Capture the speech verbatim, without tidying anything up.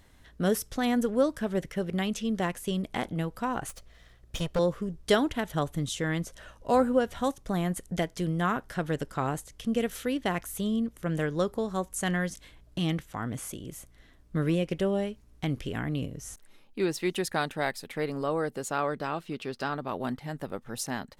Most plans will cover the COVID nineteen vaccine at no cost. People who don't have health insurance or who have health plans that do not cover the cost can get a free vaccine from their local health centers and pharmacies. Maria Godoy, N P R News. U S futures contracts are trading lower at this hour. Dow futures down about one-tenth of a percent.